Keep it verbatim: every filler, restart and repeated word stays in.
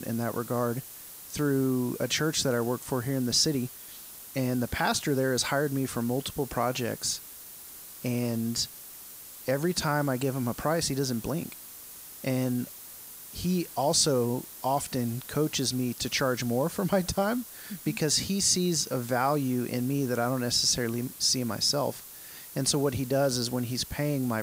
in that regard through a church that I work for here in the city. And the pastor there has hired me for multiple projects. And every time I give him a price, he doesn't blink. And he also often coaches me to charge more for my time because he sees a value in me that I don't necessarily see in myself. And so what he does is when he's paying my